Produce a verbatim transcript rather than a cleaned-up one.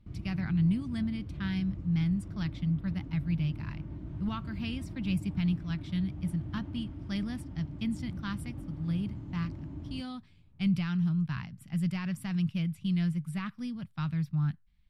together on a new limited-time men's collection for the everyday guy. The Walker Hayes for JCPenney collection is an upbeat playlist of instant classics with laid-back appeal and down-home vibes. As a dad of seven kids, he knows exactly what fathers want.